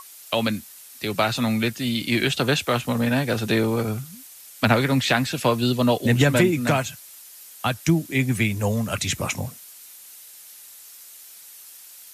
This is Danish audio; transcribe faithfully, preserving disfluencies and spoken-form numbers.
Jo, men det er jo bare sådan nogle lidt i, i øst- og vest-spørgsmål, mener jeg ikke? Altså, det er jo... Øh, man har jo ikke nogen chance for at vide, hvornår Olsenbanden... Jamen, jeg ved er... godt, at du ikke ved nogen af de spørgsmål.